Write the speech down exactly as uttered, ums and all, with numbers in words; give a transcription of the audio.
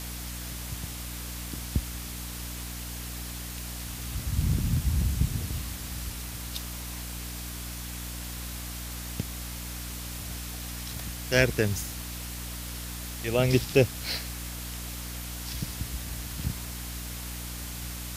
Tertemiz. Yılan gitti.